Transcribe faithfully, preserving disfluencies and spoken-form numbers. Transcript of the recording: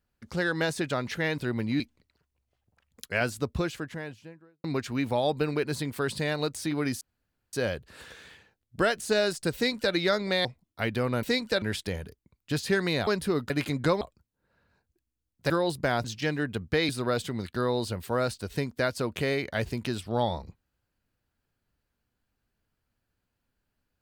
a clear message on trans and you as the push for transgenderism, which we've all been witnessing firsthand. Let's see what he said. Brett says, to think that a young man, I don't think that understand it. Just hear me out. Into a, that he can go out. The girls' bath, gender debates the restroom with girls, and for us to think that's okay, I think is wrong.